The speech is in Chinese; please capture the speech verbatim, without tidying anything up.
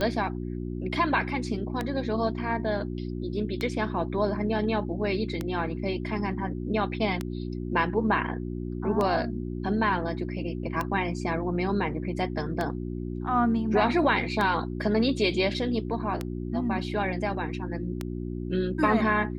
的小，你看吧，看情况，这个时候他的已经比之前好多了，他尿尿不会一直尿，你可以看看他尿片满不满，如果很满了就可以给给他换一下，如果没有满就可以再等等。哦，明白。主要是晚上，可能你姐姐身体不好的话，嗯、需要人在晚上能，嗯，帮他